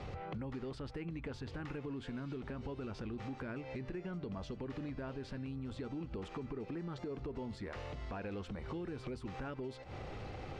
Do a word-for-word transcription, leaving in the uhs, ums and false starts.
Novedosas técnicas están revolucionando el campo de la salud bucal, entregando más oportunidades a niños y adultos con problemas de ortodoncia. Para los mejores resultados,